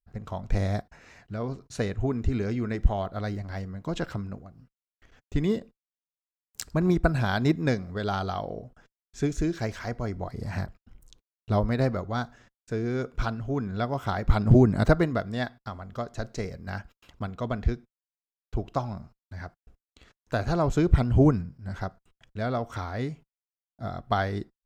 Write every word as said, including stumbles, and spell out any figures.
เป็นของแท้แล้วเศษหุ้นที่เหลืออยู่ในพอร์ตอะไรยังไงมันก็จะคำนวณทีนี้มันมีปัญหานิดหนึ่งเวลาเราซื้อซื้อขายขายบ่อยๆฮะเราไม่ได้แบบว่าซื้อพันหุ้นแล้วก็ขายพันหุ้นอ่ะถ้าเป็นแบบเนี้ยอ่ะมันก็ชัดเจนนะมันก็บันทึกถูกต้องนะครับแต่ถ้าเราซื้อพันหุ้นนะครับแล้วเราขายไป